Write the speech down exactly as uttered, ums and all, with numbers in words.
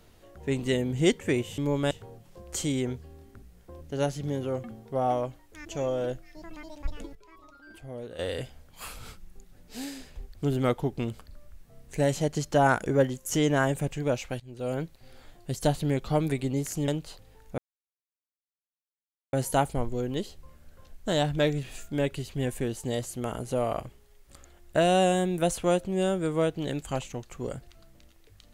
wegen dem Hedwig-Moment-Team. Da dachte ich mir so, wow, toll. Toll, ey. Muss ich mal gucken. Vielleicht hätte ich da über die Szene einfach drüber sprechen sollen. Ich dachte mir, komm, wir genießen den Moment. Aber das darf man wohl nicht. Naja, merke ich, merke ich mir fürs nächste Mal. So. Ähm, was wollten wir? Wir wollten Infrastruktur.